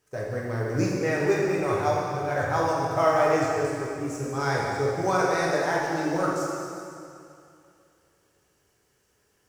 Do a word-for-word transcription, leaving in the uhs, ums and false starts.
I bring my relief man with me, no, how, no matter how long the car ride is, just for peace of mind. So if you want a van that actually works,